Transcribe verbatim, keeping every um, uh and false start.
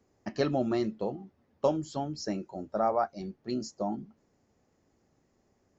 En aquel momento, Thompson se encontraba en Princeton.